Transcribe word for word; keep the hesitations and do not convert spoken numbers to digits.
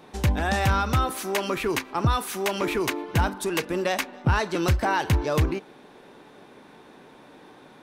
Eh, I'm a fool, my show. I'm a fool, my show. Black tulip in there. I jam a car, Yodi.